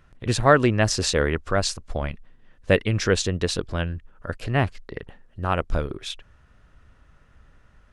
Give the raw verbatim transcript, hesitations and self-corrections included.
it is hardly necessary to press the point that interest and discipline are connected, not opposed.